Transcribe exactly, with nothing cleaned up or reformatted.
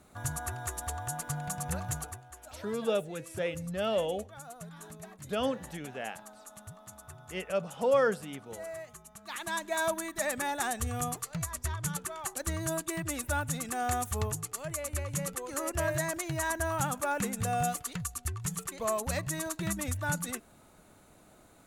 True love would say, no, don't do that. It abhors evil. But you give me something enough. You know that me, I know I'm falling in love. But wait till you give me something.